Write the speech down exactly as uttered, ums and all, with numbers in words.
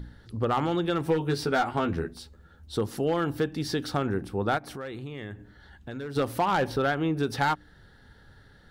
but I'm only going to focus it at hundreds. So four and fifty-six hundredths, well, that's right here. And there's a five, so that means it's half.